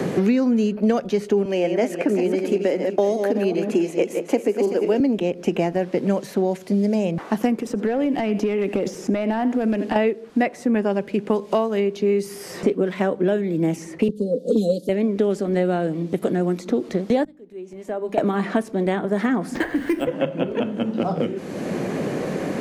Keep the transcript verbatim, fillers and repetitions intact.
real need, not just only in this community, but in all communities. It's typical that women get together, but not so often the men. I think it's a brilliant idea. It gets men and women out, mixing with other people, all ages. It will help loneliness. People, you know, if they're indoors on their own, they've got no one to talk to. The other good reason is I will get my husband out of the house.